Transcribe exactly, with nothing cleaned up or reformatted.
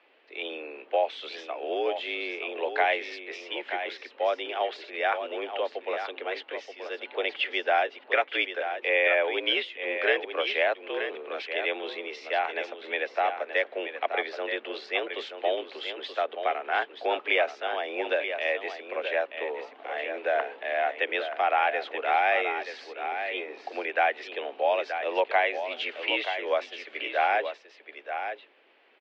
em postos de saúde, em locais específicos que podem auxiliar muito a população que mais precisa de conectividade gratuita. É o início de um grande projeto, nós queremos iniciar nessa primeira etapa até com a previsão de duzentos pontos no estado do Paraná, com ampliação ainda é, desse projeto, ainda é, até mesmo para áreas rurais, enfim, comunidades quilombolas, locais de difícil acessibilidade.